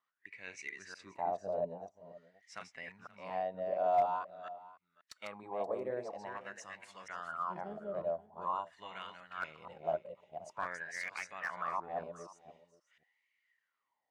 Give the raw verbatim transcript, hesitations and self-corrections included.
because it was two thousand something, and uh, and we were waiters, and that that song Float On, I know, well, Float On, and it like inspired us. So I bought all my rooms.